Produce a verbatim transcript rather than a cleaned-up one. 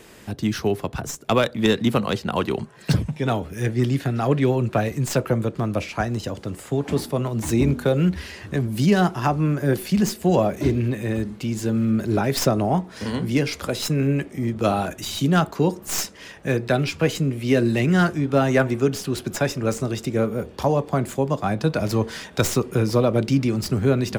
Hat die Show verpasst. Aber wir liefern euch ein Audio. Genau, wir liefern ein Audio und bei Instagram wird man wahrscheinlich auch dann Fotos von uns sehen können. Wir haben vieles vor in diesem Live-Salon. Mhm. Wir sprechen über China kurz, dann sprechen wir länger über, ja, wie würdest du es bezeichnen? Du hast eine richtige PowerPoint vorbereitet, also das soll aber die, die uns nur hören, nicht